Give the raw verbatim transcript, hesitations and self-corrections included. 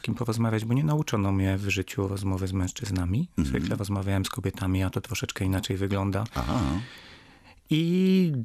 z kim porozmawiać, bo nie nauczono mnie w życiu rozmowy z mężczyznami. Mhm. Zwykle rozmawiałem z kobietami, a to troszeczkę inaczej wygląda. Aha. I